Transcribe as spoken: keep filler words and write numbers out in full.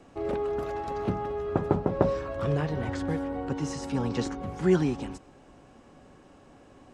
I'm not an expert, but this is feeling just really against